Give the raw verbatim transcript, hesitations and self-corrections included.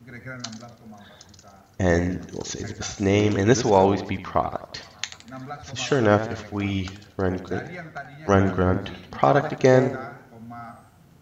And we'll save this name, and this will always be product. So sure enough, if we run, run grunt product again,